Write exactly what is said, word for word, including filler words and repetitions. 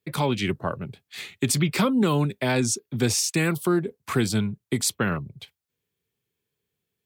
psychology department. It's become known as the Stanford Prison Experiment.